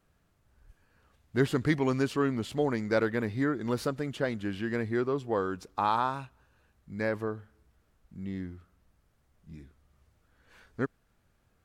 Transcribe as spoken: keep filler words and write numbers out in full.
There's some people in this room this morning that are going to hear, unless something changes, you're going to hear those words, I never knew you.